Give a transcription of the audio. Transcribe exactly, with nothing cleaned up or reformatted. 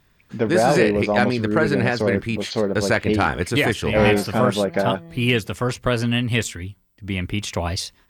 The this is it. I mean, the president has been impeached sort of a like second hate. time. It's yeah, official. Yeah, it's the first. Like a, he is the first president in history to be impeached twice.